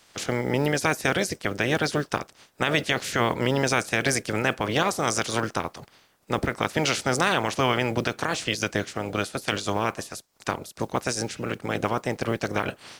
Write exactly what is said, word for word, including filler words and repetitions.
що мінімізація ризиків дає результат. Навіть якщо мінімізація ризиків не пов'язана з результатом, наприклад, він же ж не знає, можливо, він буде краще їздити, якщо він буде соціалізуватися, там, спілкуватися з іншими людьми, давати інтерв'ю і так далі.